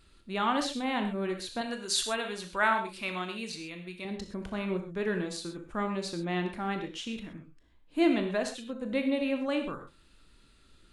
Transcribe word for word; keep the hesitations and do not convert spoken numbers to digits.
The honest man who had expended the sweat of his brow became uneasy, and began to complain with bitterness of the proneness of mankind to cheat him, him invested with the dignity of labor.